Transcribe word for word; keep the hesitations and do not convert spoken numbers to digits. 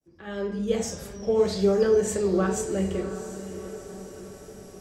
And yes, of course, journalism was like a